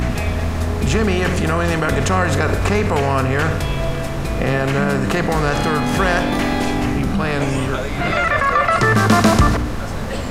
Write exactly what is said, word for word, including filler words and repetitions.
Jimmy, if you know anything about guitar, he's got the capo on here, and uh, the capo on that third fret. You playing.